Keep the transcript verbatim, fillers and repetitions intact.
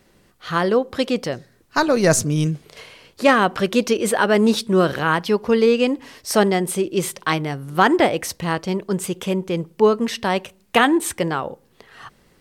Hallo Brigitte. Hallo Jasmin. Ja, Brigitte ist aber nicht nur Radiokollegin, sondern sie ist eine Wanderexpertin und sie kennt den Burgensteig ganz genau.